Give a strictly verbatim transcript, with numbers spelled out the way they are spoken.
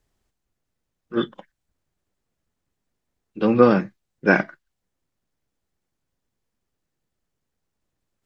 Ừ, đúng rồi. Dạ.